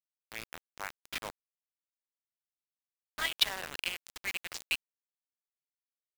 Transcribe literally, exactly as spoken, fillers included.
Hi Joe, it's really good to speak.